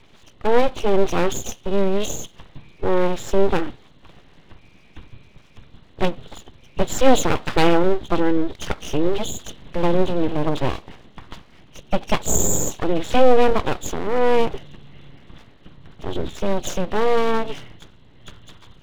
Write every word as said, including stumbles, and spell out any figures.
Arkansas Spears Morrison Bell. It, it seems like clown, but I'm touching, just blending a little bit. It gets on your finger, but that's alright. Doesn't feel too bad.